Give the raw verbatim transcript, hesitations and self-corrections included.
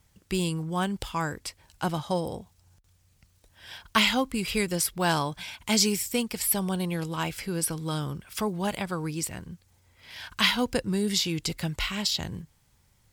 being one part of a whole. I hope you hear this well as you think of someone in your life who is alone for whatever reason. I hope it moves you to compassion.